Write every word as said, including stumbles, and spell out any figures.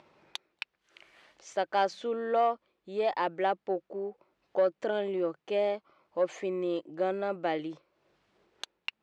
Sakasul lo ye abla poku kotran lioke hofini gana bali.